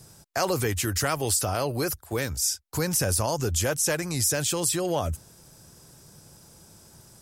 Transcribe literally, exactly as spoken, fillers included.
Elevate your travel style with Quince. Quince has all the jet-setting essentials you'll want.